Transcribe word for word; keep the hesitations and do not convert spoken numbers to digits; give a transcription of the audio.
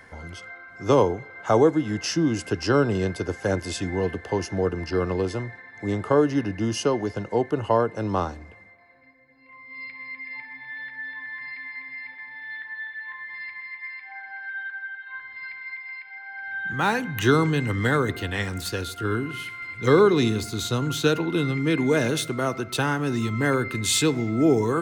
Though, however you choose to journey into the fantasy world of postmortem journalism, we encourage you to do so with an open heart and mind. My German-American ancestors, the earliest of some, settled in the Midwest about the time of the American Civil War.